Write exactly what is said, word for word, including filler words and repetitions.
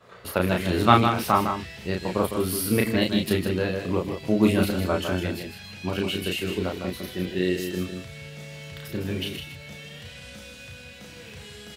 Stawiam się z wami sam, po prostu zmyknę i coś będę pół godziny nie walczyłem, więc może mi się coś uda w końcu z tym, z tym, z tym wymyślić.